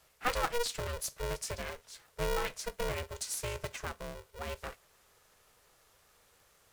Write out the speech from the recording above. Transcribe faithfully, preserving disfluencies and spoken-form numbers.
Had our instruments blotted out, we might have been able to see the trouble way back.